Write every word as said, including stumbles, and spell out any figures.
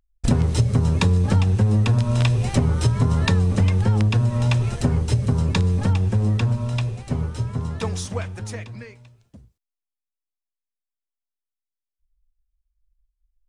Don't sweat the technique.